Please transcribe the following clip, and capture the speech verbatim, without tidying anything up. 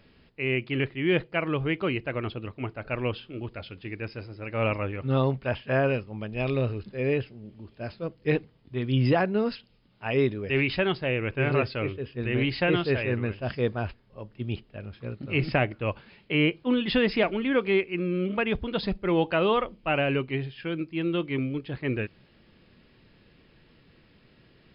Eh, quien lo escribió es Carlos Beco y está con nosotros. ¿Cómo estás, Carlos? Un gustazo, che, que te has acercado a la radio. No, un placer acompañarlos de ustedes, un gustazo. Es de villanos a héroes. De villanos a héroes, tenés ese, razón. Ese es el, de villanos ese a es héroes. El mensaje más optimista, ¿no es cierto? Exacto. Eh, un, yo decía, un libro que en varios puntos es provocador para lo que yo entiendo que mucha gente...